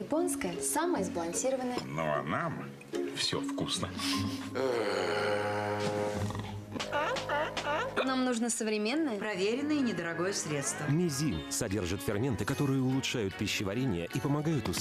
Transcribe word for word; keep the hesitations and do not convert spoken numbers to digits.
Японская самая сбалансированная. Ну а нам все вкусно. Нам нужно современное, проверенное и недорогое средство. Мизим содержит ферменты, которые улучшают пищеварение и помогают усвоить.